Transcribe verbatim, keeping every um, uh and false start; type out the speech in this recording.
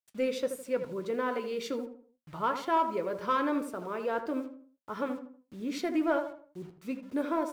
देशस्य भोजनालयेषु भाषाव्यवधानं समायातुम् अहम् ईषदिव उद्विग्नः अस्मि।